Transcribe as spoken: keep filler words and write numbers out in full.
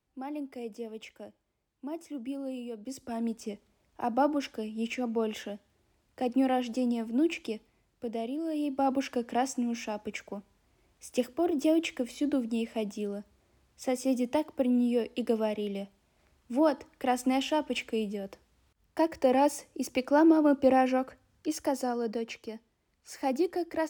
Маленькая девочка. Мать любила ее без памяти, а бабушка еще больше. Ко дню рождения внучки подарила ей бабушка красную шапочку. С тех пор девочка всюду в ней ходила. Соседи так про нее и говорили: «Вот, красная шапочка идет». Как-то раз испекла мама пирожок и сказала дочке: «Сходи-ка к красной